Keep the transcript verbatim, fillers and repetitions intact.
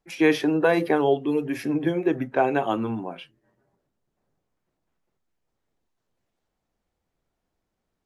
üç yaşındayken olduğunu düşündüğümde bir tane anım var.